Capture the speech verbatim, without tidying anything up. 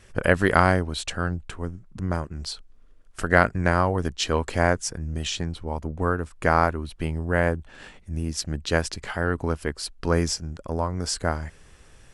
but every eye was turned toward the mountains. Forgotten now were the Chilcats and missions, while the word of God was being read in these majestic hieroglyphics blazoned along the sky.